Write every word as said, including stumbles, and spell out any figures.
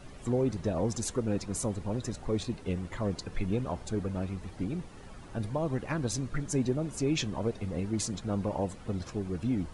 Floyd Dell's discriminating assault upon it is quoted in Current Opinion, October nineteen fifteen, and Margaret Anderson prints a denunciation of it in a recent number of The Little Review.